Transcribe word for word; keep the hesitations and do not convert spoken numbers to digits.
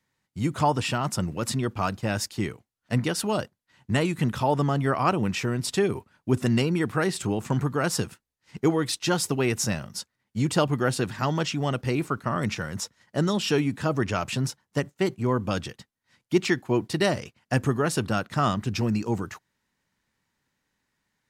You call the shots on what's in your podcast queue. And guess what? Now you can call them on your auto insurance too with the Name Your Price tool from Progressive. It works just the way it sounds. You tell Progressive how much you want to pay for car insurance, and they'll show you coverage options that fit your budget. Get your quote today at progressive dot com to join the over